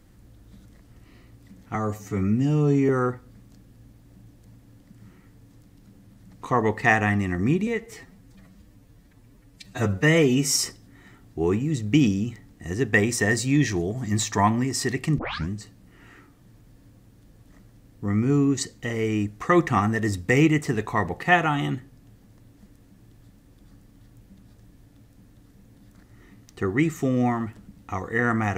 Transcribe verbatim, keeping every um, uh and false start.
our familiar carbocation intermediate. A base, we'll use B as a base as usual in strongly acidic conditions, removes a proton that is beta to the carbocation to reform our aromatic